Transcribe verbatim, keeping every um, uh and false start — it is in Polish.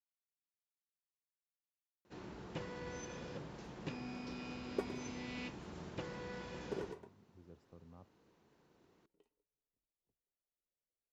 User Store Map.